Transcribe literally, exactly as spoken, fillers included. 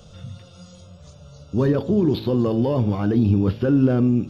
ويقول صلى الله عليه وسلم: